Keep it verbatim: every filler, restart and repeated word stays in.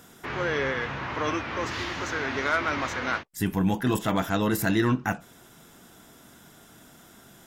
de productos químicos se llegaran a almacenar. Se informó que los trabajadores salieron a